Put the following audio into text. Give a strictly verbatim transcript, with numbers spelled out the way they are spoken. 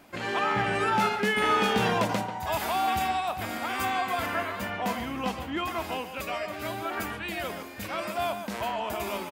I love you! Oh, hello, my friend. Oh, you look beautiful tonight. So good to see you. Hello. Oh, hello.